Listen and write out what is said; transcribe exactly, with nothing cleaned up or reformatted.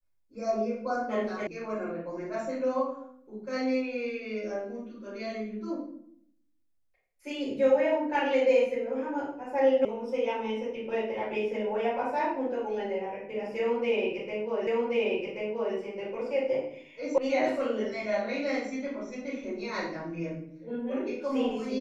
Y ahí es cuando hay que, Perfecto. bueno, recomendárselo, buscarle algún tutorial en YouTube. Sí, yo voy a buscarle de ese. Me vas a ma- pasar el nombre, cómo se llama ese tipo de terapia y se lo voy a pasar junto con el Sí, de la respiración de que tengo de que tengo del siete por siete. ese Mira, siete por, el sí, de la regla del siete por siete es genial también, porque ujú, es como sí, muy, sí.